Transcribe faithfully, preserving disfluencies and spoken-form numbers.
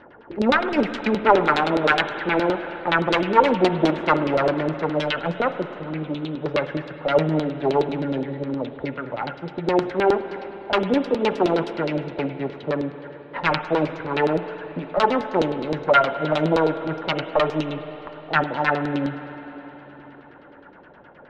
One is super long last tool, um, but I really did dig some of the elements in there. I thought the three D was actually surprisingly good, even though using like paper glasses to go through. I do think it's a little strange that they just couldn't halfway through. The other thing is that, and I know it's just kind of fuzzy um, on the